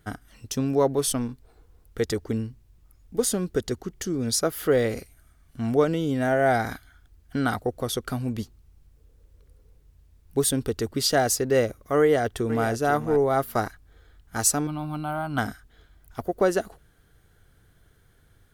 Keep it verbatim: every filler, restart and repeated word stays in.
Ntumboa bosom Pɛtɛkun. Bosom Pɛtɛku tuu nsa frɛɛ mboa no nyinaa a na akokɔ so ka ho bi. Bosom Pɛtɛku hyɛ ase dɛ ɔreyɛ atomadze ahorow afa asɛm no ho ara na akokɔ dze